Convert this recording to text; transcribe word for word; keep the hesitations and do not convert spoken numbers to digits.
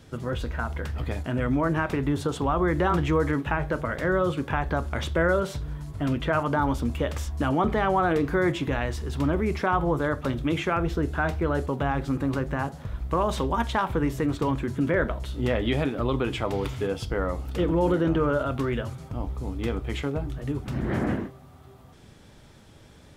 the Versacopter. Okay. And they were more than happy to do so. So while we were down in Georgia, we packed up our arrows, we packed up our Sparrows, and we traveled down with some kits. Now, one thing I want to encourage you guys is whenever you travel with airplanes, make sure obviously pack your lipo bags and things like that, but also watch out for these things going through conveyor belts. Yeah, you had a little bit of trouble with the Sparrow. It rolled it into a, a burrito. Oh, cool. Do you have a picture of that? I do.